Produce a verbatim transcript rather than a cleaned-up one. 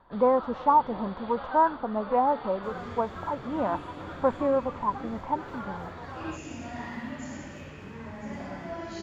dare to shout to him to return from the barricade, which was quite near, for fear of attracting attention to him.